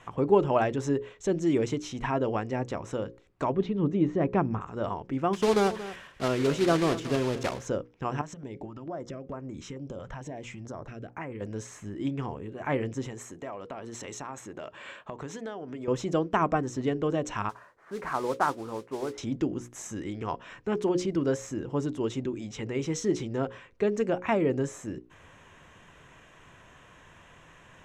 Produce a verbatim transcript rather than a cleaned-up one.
回过头来，就是甚至有一些其他的玩家角色搞不清楚自己是来干嘛的哦。比方说呢，呃，游戏当中有其中一位角色，然后他是美国的外交官李先德，他是来寻找他的爱人的死因哦，就是爱人之前死掉了，到底是谁杀死的？好，可是呢，我们游戏中大半的时间都在查斯卡罗大骨头卓奇笃死因哦。那卓奇笃的死，或是卓奇笃以前的一些事情呢，跟这个爱人的死